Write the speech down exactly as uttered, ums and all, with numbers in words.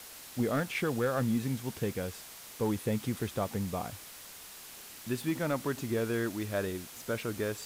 We aren't sure where our musings will take us, but we thank you for stopping by. This week on Upward Together, we had a special guest